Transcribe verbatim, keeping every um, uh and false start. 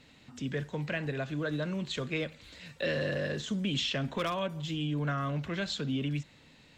per comprendere la figura di D'Annunzio, che eh, subisce ancora oggi una, un processo di revisione